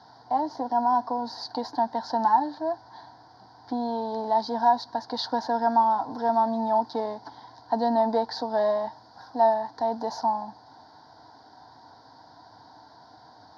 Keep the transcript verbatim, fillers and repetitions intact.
Elle, c'est vraiment à cause que c'est un personnage, là. Puis la girafe, c'est parce que je trouvais ça vraiment, vraiment mignon qu'elle donne un bec sur euh, la tête de son...